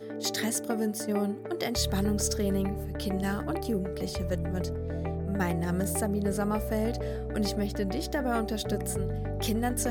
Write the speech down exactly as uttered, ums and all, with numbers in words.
Stressprävention und Entspannungstraining für Kinder und Jugendliche widmet. Mein Name ist Sabine Sommerfeld und ich möchte dich dabei unterstützen, Kindern zu